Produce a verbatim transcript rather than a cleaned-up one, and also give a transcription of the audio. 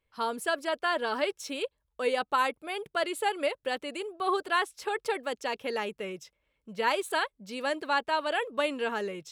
हमसभ जतय रहैत छी ओहि अपार्टमेंट परिसरमे प्रतिदिन बहुत रास छोट छोट बच्चा खेलाइत अछि जाहिसँ जीवन्त वातावरण बनि रहल अछि।